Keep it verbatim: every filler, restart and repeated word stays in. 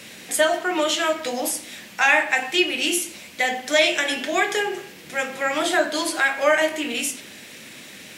Self-promotional tools are activities that play an important pro promotional tools are or activities